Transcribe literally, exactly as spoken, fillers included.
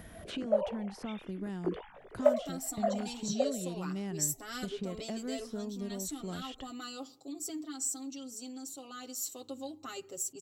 Sheila turned softly round, conscious in the most humiliating manner that she had ever so little flushed. Com a maior concentração de usinas solares fotovoltaicas,